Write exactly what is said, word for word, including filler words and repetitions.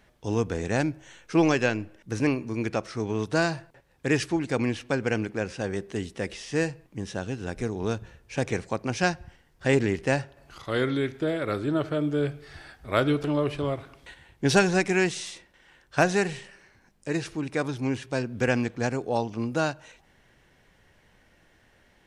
Олы бәйрәм. Шулыңайдан безнең бүгенге тапшыруыбызда Республика муниципаль берәмлекләр советы җитәкчесе Минсагыйд Закир улы Шакиров катнаша. Хәерле иртә. Хәерле иртә, Разин әфәнде, радио тыңлаучылар. Минсагыйд Закирович, хәзер республикабыз муниципаль берәмлекләре алдында